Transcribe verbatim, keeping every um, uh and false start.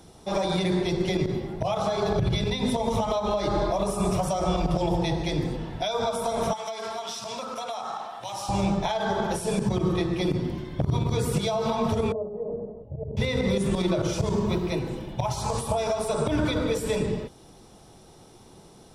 Ерікті еткен, бар жайды білгеннен соң хан Абылай ырысын қазағының толықты еткен. Әу бастан ханға айтқан шындық қана басшының әрбір ісін көрікті еткен. Бүгінгі зиялының түрін өзін ойлап шөгіп кеткен. Басшылық сұрай қалса бүлк етпестен